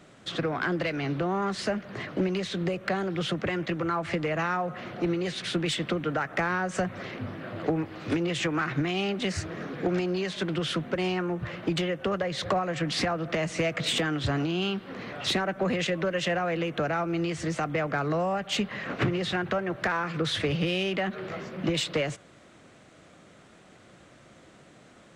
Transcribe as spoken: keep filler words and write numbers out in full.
ministro André Mendonça, o ministro decano do Supremo Tribunal Federal e ministro substituto da Casa, o ministro Gilmar Mendes, o ministro do Supremo e diretor da Escola Judicial do T S E, Cristiano Zanin, a senhora Corregedora-Geral Eleitoral, ministra Isabel Galotti, o ministro Antônio Carlos Ferreira, deste T S E.